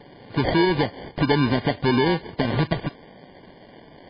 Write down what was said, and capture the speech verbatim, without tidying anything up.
quelque chose qui va nous interpeller dans le répartition.